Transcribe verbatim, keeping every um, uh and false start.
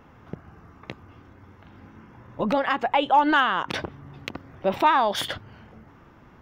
We're going after eight all night. But fast.